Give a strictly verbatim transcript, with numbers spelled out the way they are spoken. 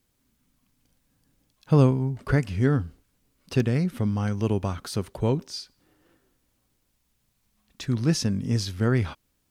Hello, Craig here. Today from my little box of quotes. To listen is very hard.